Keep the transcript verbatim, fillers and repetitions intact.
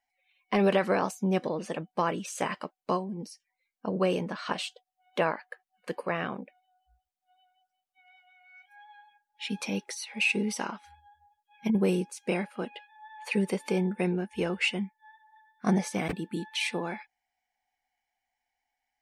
and whatever else nibbles at a body sack of bones away in the hushed dark of the ground. She takes her shoes off and wades barefoot through the thin rim of the ocean on the sandy beach shore.